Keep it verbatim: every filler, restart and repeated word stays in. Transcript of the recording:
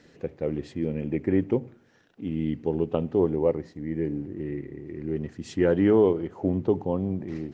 está establecido en el decreto y por lo tanto lo va a recibir el, eh, el beneficiario eh, junto con eh,